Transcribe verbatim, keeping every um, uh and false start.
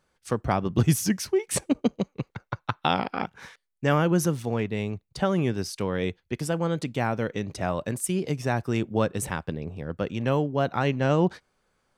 for probably six weeks. Now, I was avoiding telling you this story because I wanted to gather intel and see exactly what is happening here. But you know what I know?